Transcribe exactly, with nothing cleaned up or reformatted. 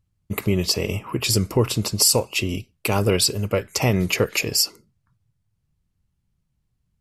community, which is important in Sochi, gathers in about ten churches.